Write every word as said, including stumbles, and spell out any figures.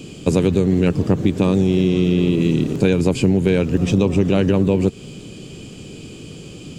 Zawiodłem jako kapitan i tak jak zawsze mówię, jak mi się dobrze gra, gram dobrze.